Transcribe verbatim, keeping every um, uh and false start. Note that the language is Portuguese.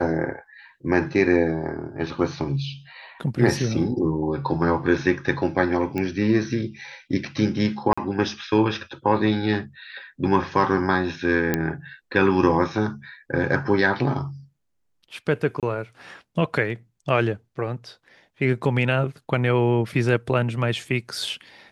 manter uh, as relações. Mas Compreensível. sim, eu, é com o maior prazer que te acompanho alguns dias e, e que te indico algumas pessoas que te podem, uh, de uma forma mais uh, calorosa, uh, apoiar lá. Espetacular. Ok, olha, pronto. Fica combinado. Quando eu fizer planos mais fixos,